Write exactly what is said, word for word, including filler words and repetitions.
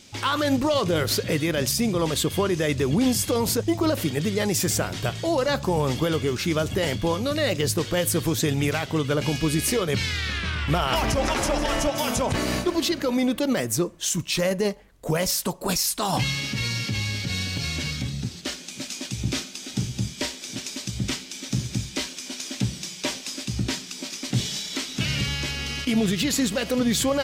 Amen Brothers, ed era il singolo messo fuori dai The Winstons in quella fine degli anni sessanta. Ora, con quello che usciva al tempo, non è che sto pezzo fosse il miracolo della composizione, ma dopo circa un minuto e mezzo succede questo questo. I musicisti smettono di suonare,